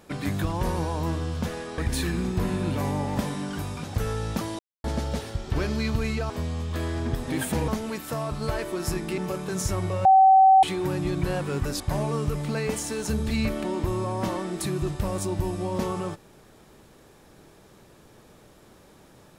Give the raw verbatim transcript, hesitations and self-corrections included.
Be gone for too long. When we were young, before we thought life was a game, but then somebody you and you're never this. All of the places and people belong to the puzzle, but one of